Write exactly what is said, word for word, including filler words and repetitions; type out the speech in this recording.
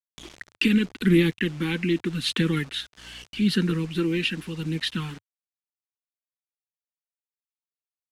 Kenneth reacted badly to the steroids. He is under observation for the next hour.